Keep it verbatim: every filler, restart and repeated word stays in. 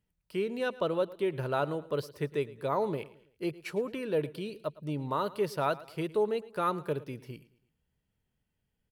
Kenya पर्वत के ढलानों पर स्थित एक गाँव में एक छोटी लड़की अपनी माँ के साथ खेतों में काम करती थी।